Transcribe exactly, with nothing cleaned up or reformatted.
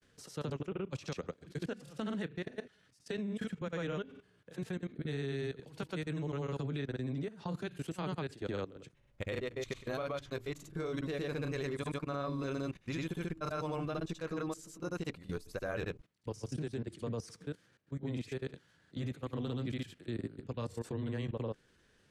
sınırları açık bırakıyor. Sana hep senin Türk bayrağını efendim e, ortak yerinin onları kabul edildiğini diye hakaret üstüne hakaret yağdıracak. H D P Genel Başkanı Fethi Örgüt'e yakın televizyon kanallarının Dijitürk platformundan çıkarılması da tepki gösterdi. Basın üzerindeki baskı bugün işte İyilik kanalının bir e, platformunun yayınlanan